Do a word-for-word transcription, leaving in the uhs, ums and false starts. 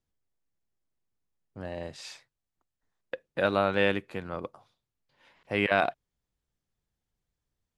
ماشي. يلا انا ليا لك كلمة بقى. هي